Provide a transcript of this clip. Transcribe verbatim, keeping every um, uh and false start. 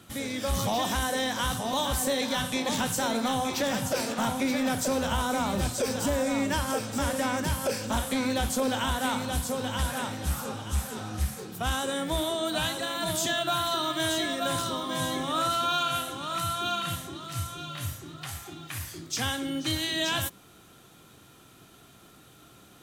خواهر عباس یقین خطرناکه، عقیلة العرب زینب مدد، عقیلة العرب فرمود اگر چه با میل خود چندی از